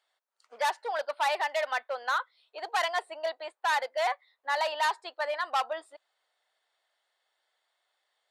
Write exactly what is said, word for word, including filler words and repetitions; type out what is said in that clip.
Just உங்களுக்கு five hundred மட்டும் தான். இது பாருங்க சிங்கிள் பீஸ் தான் இருக்கு. நல்ல இலாஸ்டிக் பாத்தீங்கன்னா பபிள்ஸ்